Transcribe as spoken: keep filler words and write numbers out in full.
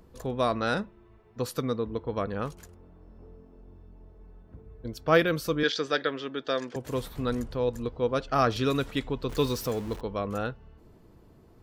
chowane, dostępne do odblokowania. Więc Pyrem sobie jeszcze zagram, żeby tam po prostu na nim to odblokować. A, zielone piekło to to zostało odblokowane.